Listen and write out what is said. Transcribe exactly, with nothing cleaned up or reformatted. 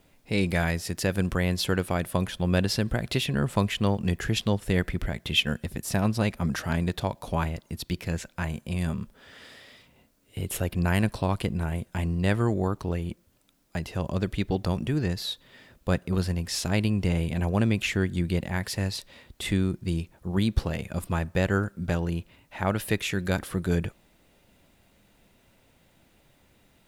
Hey guys, it's Evan Brand, certified functional medicine practitioner, functional nutritional therapy practitioner. If it sounds like I'm trying to talk quiet, it's because I am. It's like nine o'clock at night. I never work late. I tell other people don't do this, but it was an exciting day, and I want to make sure you get access to the replay of my Better Belly, How to Fix Your Gut for Good